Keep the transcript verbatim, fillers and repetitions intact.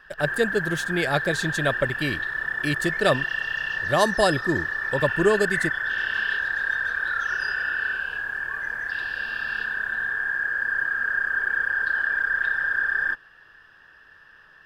అత్యంత దృష్టిని ఆకర్షించినప్పటికీ, ఈ చిత్రం రాంపాల్కు ఒక పురోగతి చి